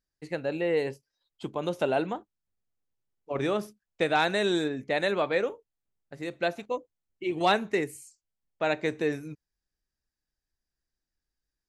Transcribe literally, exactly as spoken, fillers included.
tienes que andarles chupando hasta el alma. Por Dios, te dan el, te dan el babero, así de plástico, y guantes para que te...